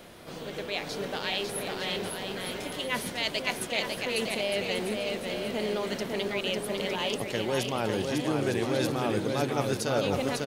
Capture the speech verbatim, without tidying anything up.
with the reaction of the ice and the cooking aspect that gets to get creative and depending on all the different ingredients that you like. Okay, where's Milo? You do a minute, where's Milo? Am I going to have the turtle?